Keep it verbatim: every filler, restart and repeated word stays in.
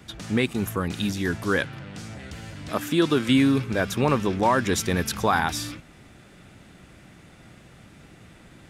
making for an easier grip. A field of view that's one of the largest in its class.